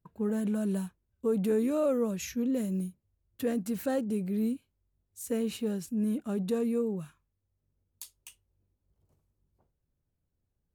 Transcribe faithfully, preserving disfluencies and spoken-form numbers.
Àkúrẹ́ lọ́la, òjò yóò rọ̀ ṣúlẹ̀ ní twenty-five degree Celsius ní ọjọ́ yóò wà.